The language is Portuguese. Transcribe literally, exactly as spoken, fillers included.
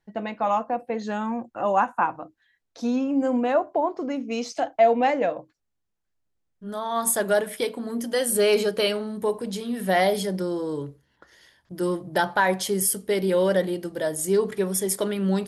também coloca feijão ou a fava, que no meu ponto de vista é o melhor. Nossa, agora eu fiquei com muito desejo. Eu tenho um pouco de inveja do, do- da parte superior ali do Brasil, porque vocês comem muito